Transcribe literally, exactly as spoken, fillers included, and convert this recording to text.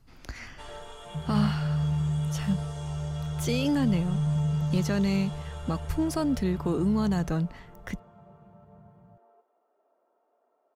아, 참 찡하네요. 예전에 막 풍선 들고 응원하던